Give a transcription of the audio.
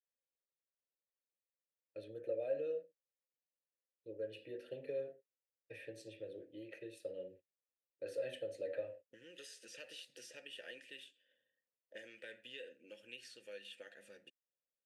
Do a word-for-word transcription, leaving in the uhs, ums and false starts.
Also, mittlerweile so, wenn ich Bier trinke, ich finde es nicht mehr so eklig, sondern es ist eigentlich ganz lecker. Mhm, das das hatte ich das habe ich eigentlich, ähm, bei Bier noch nicht so, weil ich mag einfach